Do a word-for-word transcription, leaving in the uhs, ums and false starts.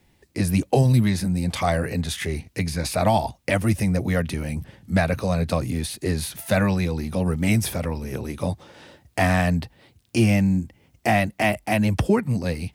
is the only reason the entire industry exists at all. Everything that we are doing, medical and adult use, is federally illegal, remains federally illegal. And in and and, and importantly,